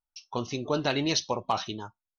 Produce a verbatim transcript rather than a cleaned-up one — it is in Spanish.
con cincuenta líneas por página.